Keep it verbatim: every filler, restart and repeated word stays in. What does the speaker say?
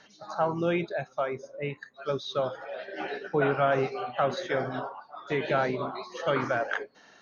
Talnwyd effaith eich glywsoch hwyrau calsiwm deugain sioeferch.